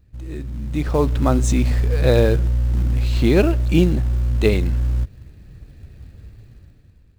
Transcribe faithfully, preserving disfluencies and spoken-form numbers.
Die holt man sich äh, hier in den.